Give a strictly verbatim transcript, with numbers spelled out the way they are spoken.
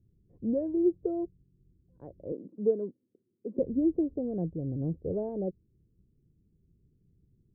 Yo he visto, ah, eh, bueno, usted, piense usted en una tienda, ¿no? Usted va a la